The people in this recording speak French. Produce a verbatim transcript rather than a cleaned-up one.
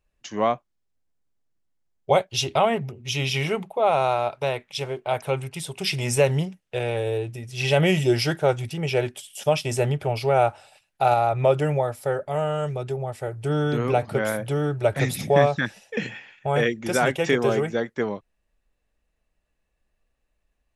tu vois. Ouais, j'ai ah ouais, j'ai j'ai joué beaucoup à ben j'avais à Call of Duty surtout chez des amis. Euh, des- j'ai jamais eu le jeu Call of Duty mais j'allais tout- souvent chez des amis puis on jouait à, à Modern Warfare un, Modern Warfare deux, De- Black Ops ouais. deux, Black Ops trois. Ouais. Toi, c'est lesquels que t'as Exactement, joué? exactement.